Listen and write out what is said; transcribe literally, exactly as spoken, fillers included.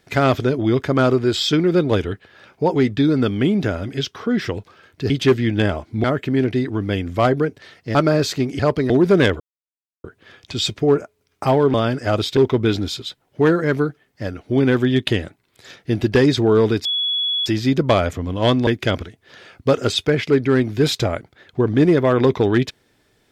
Confident we'll come out of this sooner than later. What we do in the meantime is crucial to each of you now. Our community remain vibrant, and I'm asking, helping more than ever, to support our line out of local businesses, wherever and whenever you can. In today's world, it's easy to buy from an online company, but especially during this time, where many of our local retailers